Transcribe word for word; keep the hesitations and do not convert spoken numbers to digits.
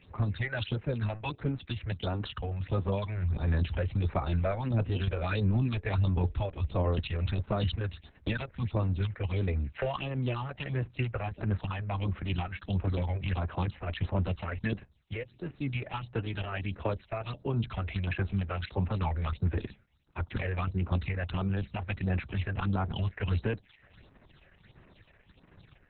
Containerschiffe in Hamburg künftig mit Landstrom versorgen. Eine entsprechende Vereinbarung hat die Reederei nun mit der Hamburg Port Authority unterzeichnet. Mehr dazu von Sönke Röhling. Vor einem Jahr hat der M S C bereits eine Vereinbarung für die Landstromversorgung ihrer Kreuzfahrtschiffe unterzeichnet. Jetzt ist sie die erste Reederei, die Kreuzfahrer und Containerschiffe mit Landstrom versorgen lassen will. Aktuell warten die Containerterminals noch mit den entsprechenden Anlagen ausgerüstet.